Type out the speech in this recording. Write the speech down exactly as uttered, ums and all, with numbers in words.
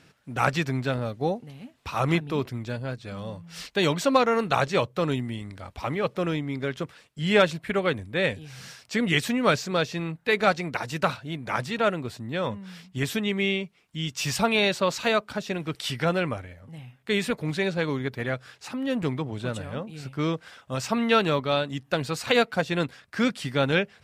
낮이 등장하고 네. 밤이, 밤이 또 등장하죠. 음. 일단 여기서 말하는 낮이 어떤 의미인가, 밤이 어떤 의미인가를 좀 이해하실 필요가 있는데 예. 지금 예수님 말씀하신 때가 아직 낮이다. 이 낮이라는 것은요. 음. 예수님이 이 지상에서 사역하시는 그 기간을 말해요. 네. 그러니까 예수의 공생의 사역을 우리가 대략 삼 년 정도 보잖아요. 예. 그래서 그 삼 년여간 이 땅에서 사역하시는 그 기간을